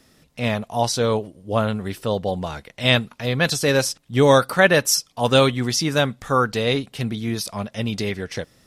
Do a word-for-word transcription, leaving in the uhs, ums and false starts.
and also one refillable mug. And I meant to say this, your credits, although you receive them per day, can be used on any day of your trip.